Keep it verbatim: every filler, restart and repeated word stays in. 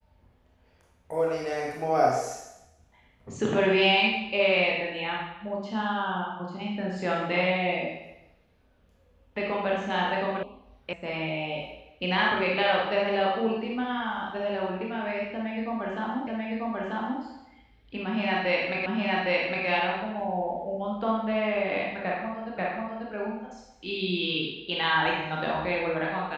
Hola, Ina, ¿cómo vas? Súper bien. Eh, tenía mucha, mucha intención de, de conversar, de conversar, este, y nada, porque claro, desde la última, desde la última vez también que conversamos, también que conversamos, imagínate, me, me quedaron como un montón de, me quedaron un montón de preguntas y, y nada, dije, no tengo que volver a contar.